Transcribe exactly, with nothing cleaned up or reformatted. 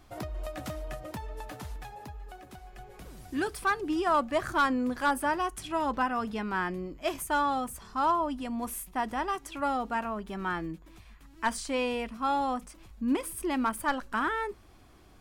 لطفاً بیا بخوان غزلت را برای من، احساسهای مستدلت را برای من. از شعرهات مثل مثل قند